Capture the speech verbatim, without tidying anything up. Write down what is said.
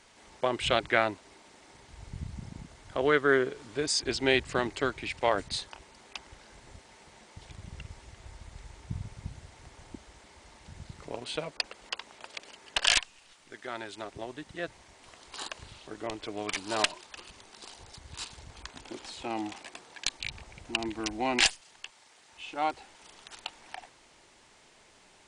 bomb shotgun. However, this is made from Turkish parts. Close up. The gun is not loaded yet. We're going to load it now. Put some number one shot.